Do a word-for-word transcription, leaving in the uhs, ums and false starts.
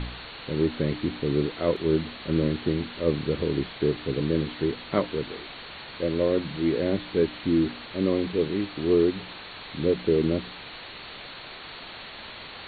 And we thank you for the outward anointing of the Holy Spirit for the ministry outwardly. And Lord, we ask that you anoint every word, that there must